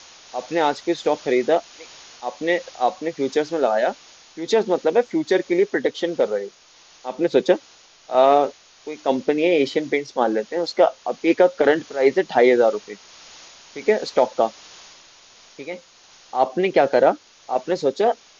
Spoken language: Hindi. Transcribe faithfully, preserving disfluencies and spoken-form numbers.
आपने आज के स्टॉक खरीदा, आपने आपने फ्यूचर्स में लगाया। फ्यूचर्स मतलब है फ्यूचर के लिए प्रोटेक्शन कर रहे हो। आपने सोचा आ, कोई कंपनी है, एशियन पेंट्स मान लेते हैं, उसका अभी का करंट प्राइस है ढाई हजार रुपये, ठीक है, स्टॉक का। ठीक है, आपने क्या करा, आपने सोचा